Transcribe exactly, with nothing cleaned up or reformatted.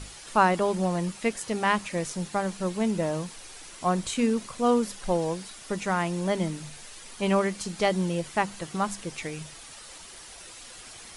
dignified old woman fixed a mattress in front of her window on two clothes poles for drying linen, in order to deaden the effect of musketry.